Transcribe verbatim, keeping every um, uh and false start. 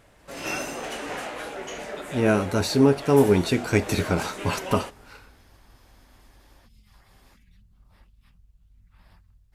いや、だし巻き卵にチェック入ってるから笑った。